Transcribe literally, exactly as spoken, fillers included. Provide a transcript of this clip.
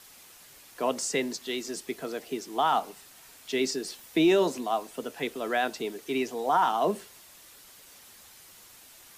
God sends Jesus because of his love. Jesus feels love for the people around him. It is love